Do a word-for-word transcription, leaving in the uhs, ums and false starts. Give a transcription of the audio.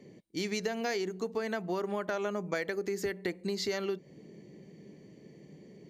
ఈ విధంగా ఇరుక్కుపోయిన బోర్ మోటార్లను బయటకు తీసే టెక్నీషియన్లు